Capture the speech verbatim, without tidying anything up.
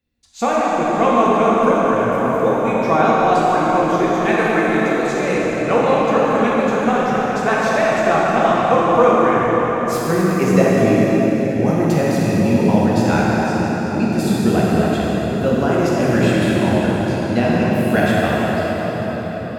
Sign up with promo code PROGRAM for a four-week trial plus free postage and a free digital scale. No long-term commitments or contracts. That's stamps dot com, code PROGRAM. Spring, is that you? Warmer temps with new Auburn styles. Meet the Superlight collection, the lightest ever shoes from Auburn. Now in fresh colors.